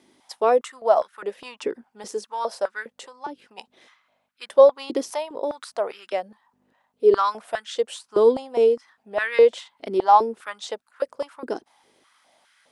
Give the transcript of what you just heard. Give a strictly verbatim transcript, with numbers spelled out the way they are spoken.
It's far too well for the future, Missus Bolsover, to like me. It will be the same old story again. A long friendship slowly made marriage, and a long friendship quickly forgot.